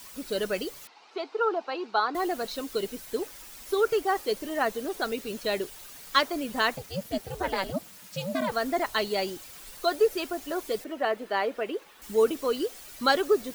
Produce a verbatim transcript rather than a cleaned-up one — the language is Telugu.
చొరబడి శత్రువులపై బాణాల వర్షం కురిపిస్తూ సూటిగా శత్రురాజును సమీపించాడు. అతని ధాటికి శత్రుబలాలు చిందర వందర అయ్యాయి. కొద్దిసేపట్లో శత్రురాజు గాయపడి ఓడిపోయి మరుగుజ్జు